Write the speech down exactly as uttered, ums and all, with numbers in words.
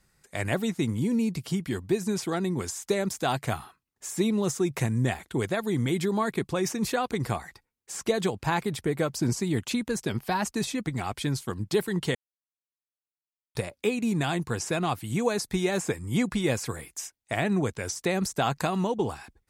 and everything you need to keep your business running with Stamps dot com. Seamlessly connect with every major marketplace and shopping cart. Schedule package pickups and see your cheapest and fastest shipping options from different carriers to eighty-nine percent off U S P S and U P S rates. And with the Stamps dot com mobile app,